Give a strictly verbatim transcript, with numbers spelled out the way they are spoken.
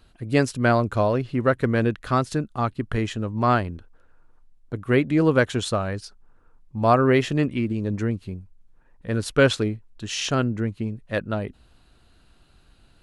Against melancholy, he recommended constant occupation of mind, a great deal of exercise, moderation in eating and drinking, and especially to shun drinking at night.